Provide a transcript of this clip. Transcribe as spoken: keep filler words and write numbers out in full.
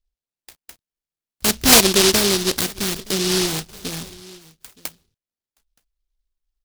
Apar bende ndalogi apar en mia achiel.